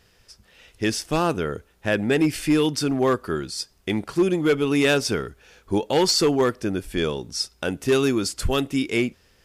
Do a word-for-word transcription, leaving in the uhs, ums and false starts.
His father had many fields and workers, including Rebbe Eliezer, who also worked in the fields until he was twenty-eight